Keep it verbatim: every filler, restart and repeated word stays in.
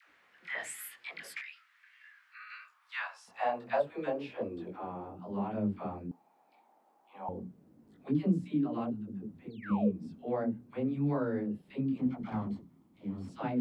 this industry. Yes, and as we mentioned, uh, a lot of, um, you know, we can see a lot of the big names, or when you are thinking about, you know, sci